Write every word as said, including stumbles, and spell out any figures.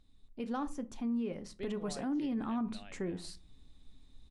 It lasted ten years, but it was only an armed truce.